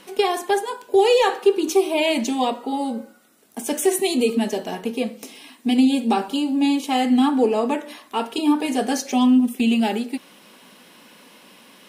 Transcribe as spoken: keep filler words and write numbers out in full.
के आसपास ना कोई आपके पीछे है जो आपको सक्सेस नहीं देखना चाहता, ठीक है। मैंने ये बाकी में शायद ना बोला हो, बट आपके यहाँ पे ज्यादा स्ट्रांग फीलिंग आ रही है।